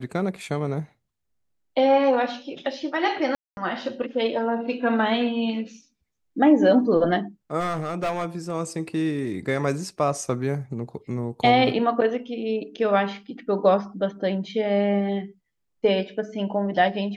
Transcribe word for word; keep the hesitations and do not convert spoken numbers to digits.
Americana que chama, né? É, eu acho que acho que vale a pena, não acha? Porque aí ela fica mais mais ampla, né? Aham, dá uma visão assim que ganha mais espaço, sabia? No, co- no É, e convidado. uma coisa que, que eu acho que tipo, eu gosto bastante é ter, tipo assim, convidar gente